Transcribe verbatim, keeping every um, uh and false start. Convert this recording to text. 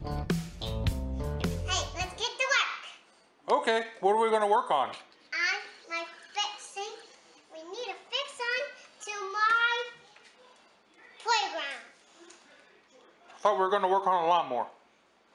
Hey, let's get to work. Okay, what are we going to work on? On my fixing. We need to fix on to my playground. I thought we were going to work on a lawnmower.